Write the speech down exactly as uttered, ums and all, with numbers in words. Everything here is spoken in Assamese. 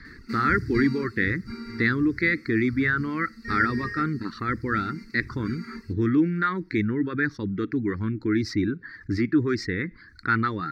তাৰ পৰিৱৰ্তে তেওঁলোকে কেৰিবিয়ানৰ আৰাৱাকান ভাষাৰ পৰা এখন হুলুং নাও কেনুৰ বাবে শব্দটো গ্ৰহণ কৰিছিল, যিটো হৈছে কানাৱা।